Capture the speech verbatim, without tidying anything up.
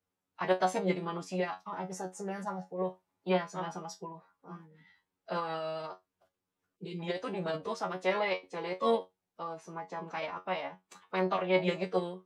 adaptasi menjadi manusia. Oh, episode sembilan sama sepuluh. Iya, sembilan sama sepuluh. Hmm. Uh, dan dia tuh dibantu sama Cele. Cele itu uh, semacam kayak apa ya, mentornya dia gitu.